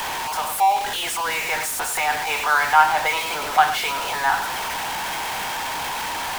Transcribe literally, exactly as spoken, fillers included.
to fold easily against the sandpaper and not have anything bunching in them.